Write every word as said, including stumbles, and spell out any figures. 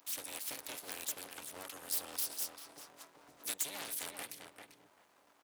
for the effective management of water resources. The Geo Fabric